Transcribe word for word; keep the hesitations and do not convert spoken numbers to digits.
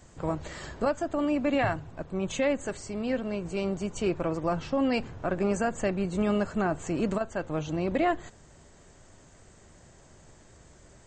двадцатого ноября отмечается Всемирный день детей, провозглашенный Организацией Объединенных Наций. И двадцатого же ноября